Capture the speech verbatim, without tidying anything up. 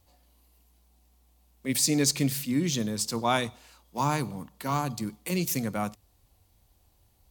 We've seen his confusion as to why, why won't God do anything about this?